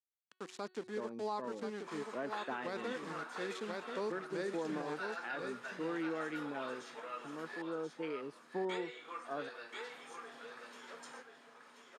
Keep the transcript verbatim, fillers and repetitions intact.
for such a beautiful opportunity. Let's dive Weather in. And occasion, First and foremost, as I'm sure you already know, commercial real estate is full of